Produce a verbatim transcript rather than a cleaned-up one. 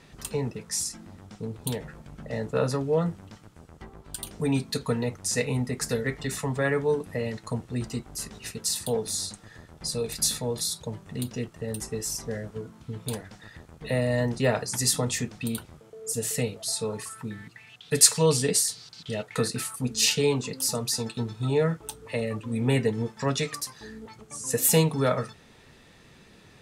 index in here. And the other one, we need to connect the index directly from variable and complete it if it's false. So if it's false, complete it and this variable in here. And yeah, this one should be the same. So if we let's close this, yeah, because if we change it something in here and we made a new project, the thing we are